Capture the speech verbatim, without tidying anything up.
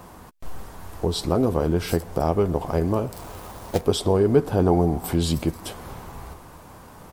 Aus Langeweile checkt Bärbel noch einmal, ob es neue Mitteilungen für sie gibt.